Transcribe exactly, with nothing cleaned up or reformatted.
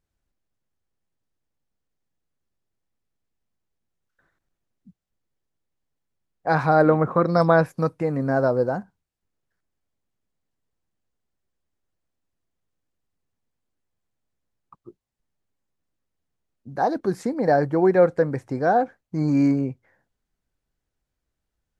Ajá, a lo mejor nada más no tiene nada, ¿verdad? Dale, pues sí, mira, yo voy a ir ahorita a investigar y